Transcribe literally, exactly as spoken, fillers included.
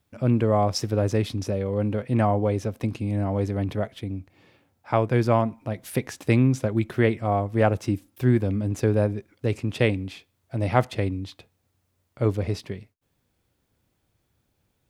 under our civilization, say, or under in our ways of thinking, in our ways of interacting, how those aren't like fixed things, like we create our reality through them, and so they they can change, and they have changed over history.